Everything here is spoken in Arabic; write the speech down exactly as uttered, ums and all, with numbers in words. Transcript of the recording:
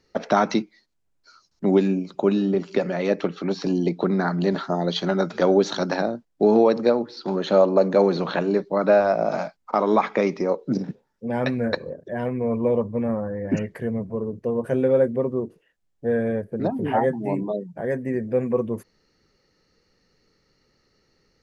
بتاعتي، وكل الجمعيات والفلوس اللي كنا عاملينها علشان انا اتجوز خدها، وهو اتجوز وما شاء الله اتجوز وخلف، وانا على الله حكايتي اهو. يا عم، يا عم والله ربنا هيكرمك برضه. طب خلي بالك برضه في في لا في يا الحاجات عم دي، والله. الحاجات دي بتبان برضه